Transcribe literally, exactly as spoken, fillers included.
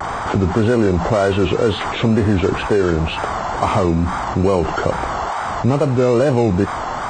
for the Brazilian players as, as somebody who's experienced a home World Cup. Not at the level